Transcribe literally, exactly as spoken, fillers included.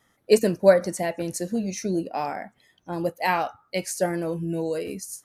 it's important to tap into who you truly are um, without external noise.